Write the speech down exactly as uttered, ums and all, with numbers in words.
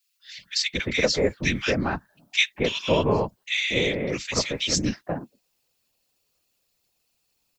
Yo sí creo que es un tema que todo eh, profesionista